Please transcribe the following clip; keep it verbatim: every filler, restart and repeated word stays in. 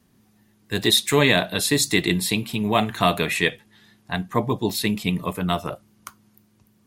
The destroyer assisted in sinking one cargo ship and probable sinking of another.